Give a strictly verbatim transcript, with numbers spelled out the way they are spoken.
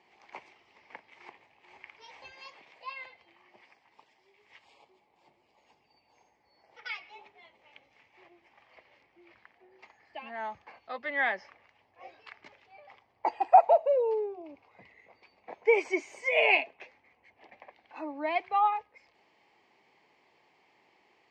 Stop. No. Open your eyes. Oh, this is sick. A red box.